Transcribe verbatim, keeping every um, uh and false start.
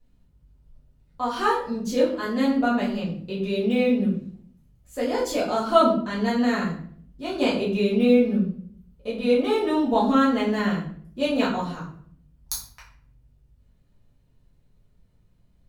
Oha nchem anan bamahen eduonenum. Sɛ yɛkyɛ ɔham anan a yɛnya eduonenum. Eduonenum bɔ ho anan a yɛnya ɔha.